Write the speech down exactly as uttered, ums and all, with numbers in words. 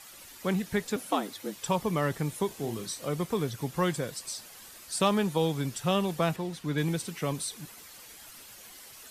when he picked a fight with top American footballers over political protests, some involved internal battles within Mister Trump's